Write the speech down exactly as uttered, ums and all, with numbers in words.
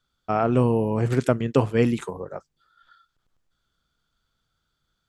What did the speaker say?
a los enfrentamientos bélicos, ¿verdad?